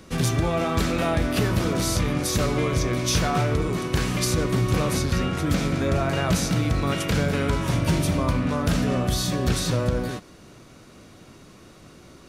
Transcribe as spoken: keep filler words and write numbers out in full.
It's what I'm like ever since I was a child. Several pluses including that I now sleep much better. Keeps my mind off suicide.